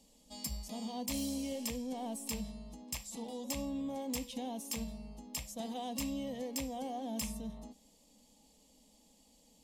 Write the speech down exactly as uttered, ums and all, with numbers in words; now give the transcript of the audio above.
Serhadin yeli astı, soğuğundan kastı. Serhadin yeli astı.